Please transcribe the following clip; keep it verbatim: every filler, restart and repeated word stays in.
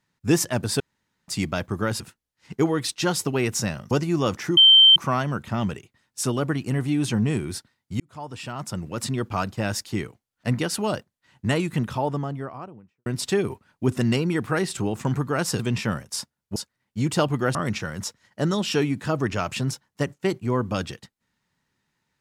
This episode is to you by Progressive. It works just the way it sounds. Whether you love true crime or comedy, celebrity interviews or news, you call the shots on what's in your podcast queue. And guess what? Now you can call them on your auto insurance too with the Name Your Price tool from Progressive Insurance. You tell Progressive Insurance, and they'll show you coverage options that fit your budget.